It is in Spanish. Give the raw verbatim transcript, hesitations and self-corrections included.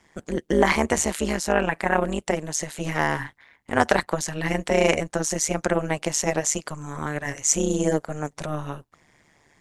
L- La gente se fija solo en la cara bonita y no se fija en otras cosas. La gente, entonces siempre uno hay que ser así como agradecido con otros,